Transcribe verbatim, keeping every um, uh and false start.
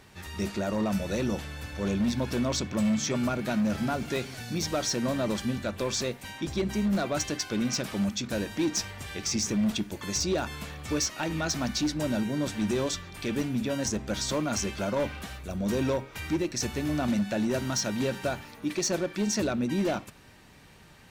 declaró la modelo. Por el mismo tenor se pronunció Marga Nernalte, Miss Barcelona dos mil catorce, y quien tiene una vasta experiencia como chica de pits. Existe mucha hipocresía, pues hay más machismo en algunos videos que ven millones de personas, declaró. La modelo pide que se tenga una mentalidad más abierta y que se repiense la medida,